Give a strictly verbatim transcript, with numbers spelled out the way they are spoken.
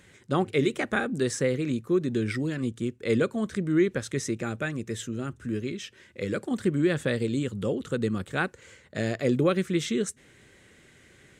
Donc, elle est capable de serrer les coudes et de jouer en équipe. Elle a contribué, parce que ses campagnes étaient souvent plus riches, elle a contribué à faire élire d'autres démocrates. Euh, elle doit réfléchir.